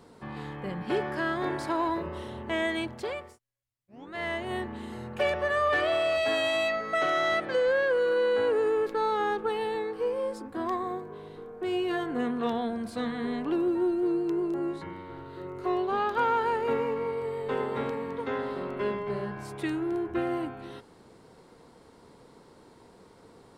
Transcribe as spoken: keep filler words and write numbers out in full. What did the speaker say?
Then he comes home and he takes man, keeping away my blues. But when he's gone, me and them lonesome blues collide. The bed's too big.